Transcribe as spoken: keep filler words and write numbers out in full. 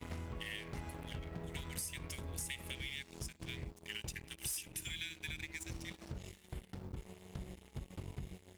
eh, como el uno por ciento, como seis familias concentran el ochenta por ciento de la, de la riqueza en Chile.